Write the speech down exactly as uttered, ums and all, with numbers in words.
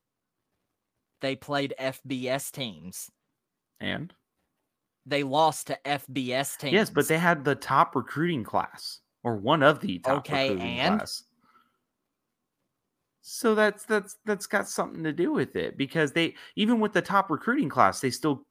They played F B S teams. And? They lost to F B S teams. Yes, but they had the top recruiting class. Or one of the top okay, recruiting and? class. So that's that's that's got something to do with it. Because they, even with the top recruiting class, they still